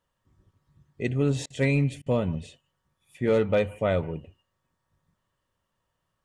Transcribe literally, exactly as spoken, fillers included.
It was a strange furnace, fueled by firewood.